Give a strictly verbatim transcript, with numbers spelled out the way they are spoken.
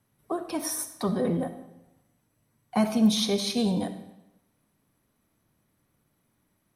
Ur kkatet ṭṭbel, a timeccacin.